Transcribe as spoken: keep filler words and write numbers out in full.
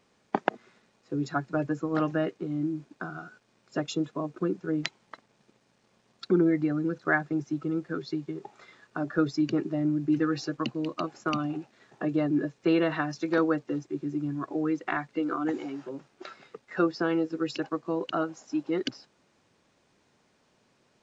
So we talked about this a little bit in uh, section twelve point three when we were dealing with graphing secant and cosecant. Uh, cosecant then would be the reciprocal of sine. Again, the theta has to go with this because, again, we're always acting on an angle. Cosine is the reciprocal of secant.